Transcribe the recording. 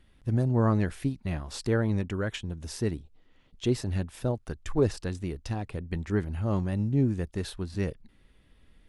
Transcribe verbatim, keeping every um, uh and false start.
The men were on their feet now, staring in the direction of the city. Jason had felt the twist as the attack had been driven home and knew that this was it.